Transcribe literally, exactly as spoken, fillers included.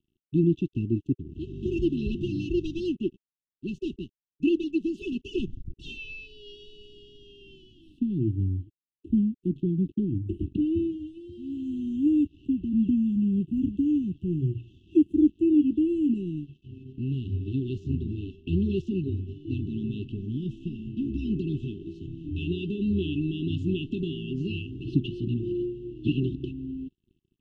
di una città del futuro. Incredibile, la palla arriva Velotti, la stoppa, grida il difensore, tira! Five, qui è Gianni Club. Ecco bambini, guardate, i fruttini di bene. No, io listen to me, and you listen good. They're gonna make you an offer. You going to refuse. And I don't mean mama's meatballs. È successo di nuovo. Ieri notte